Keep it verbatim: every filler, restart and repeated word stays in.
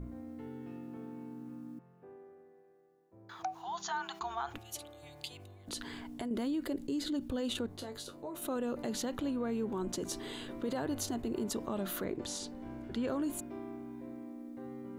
Hold down the command button on your keyboard and then you can easily place your text or photo exactly where you want it, without it snapping into other frames. The only th